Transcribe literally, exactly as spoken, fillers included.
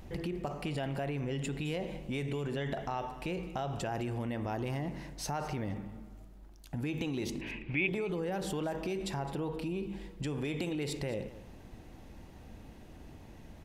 की पक्की जानकारी मिल चुकी है। ये दो रिजल्ट आपके अब जारी होने वाले हैं। साथ ही में वेटिंग लिस्ट, वीडियो दो हज़ार सोलह के छात्रों की जो वेटिंग लिस्ट है